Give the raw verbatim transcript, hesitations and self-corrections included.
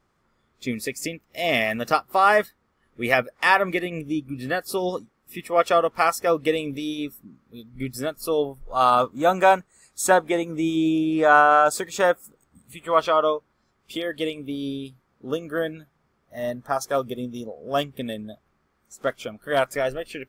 June sixteenth. And the top five, we have Adam getting the Gudenetzel, Future Watch Auto Pascal getting the Gudenetzel uh, Young Gun, Seb getting the uh, Sergachev Future Watch Auto, Pierre getting the Lindgren, and Pascal getting the Lankinen Spectrum. Congrats, guys. Make sure to